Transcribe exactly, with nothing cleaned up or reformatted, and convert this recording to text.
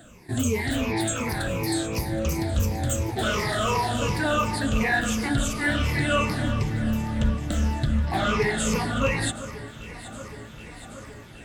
The energy rise. Where all the doubts and gas can Springfield? Are there someplace